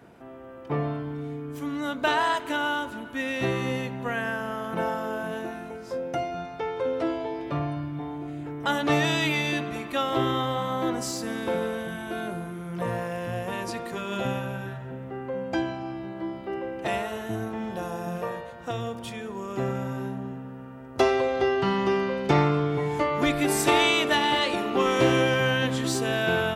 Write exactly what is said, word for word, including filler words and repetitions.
From the back of your big brown eyes, I knew you'd be gone as soon as you could, and I hoped you would. We could see that you weren't yourself.